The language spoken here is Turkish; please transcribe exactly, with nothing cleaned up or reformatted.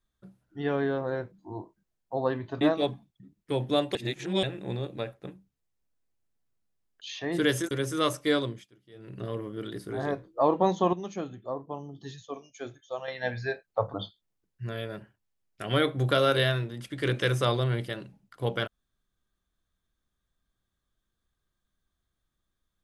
Yo yo, evet, bu olayı Bir bitiren top, toplantı işte şunu onu baktım. şey, Süresiz süresiz askıya alınmış Türkiye'nin Avrupa Birliği süreci. evet, Avrupa'nın sorununu çözdük. Avrupa'nın mülteci sorununu çözdük. Sonra yine bizi kapır. Aynen. Ama yok bu kadar yani hiçbir kriteri sağlamıyorken Kopenhag